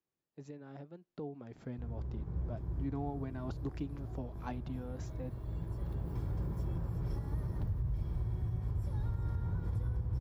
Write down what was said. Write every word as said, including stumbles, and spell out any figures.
As in I haven't told my friend about it, but you know when I was looking for ideas then